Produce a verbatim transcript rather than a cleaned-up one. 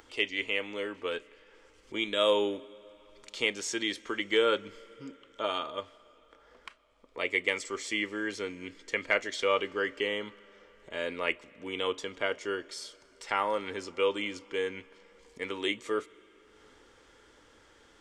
K J Hamler, but we know Kansas City is pretty good, uh, like against receivers, and Tim Patrick still had a great game. And like we know Tim Patrick's talent and his ability has been in the league for